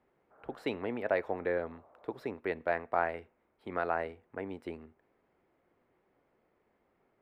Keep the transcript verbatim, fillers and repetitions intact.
ทุกสิ่งไม่มีอะไรคงเดิมทุกสิ่งเปลี่ยนแปลงไปหิมาลัยไม่มีจริง